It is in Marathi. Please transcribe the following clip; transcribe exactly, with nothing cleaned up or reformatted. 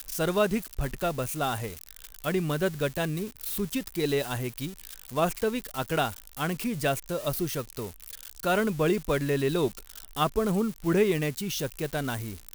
सर्वाधिक फटका बसला आहे आणि मदत गटांनी सूचित केले आहे की वास्तविक आकडा आणखी जास्त असू शकतो, कारण बळी पडलेले लोक आपणहून पुढे येण्याची शक्यता नाही.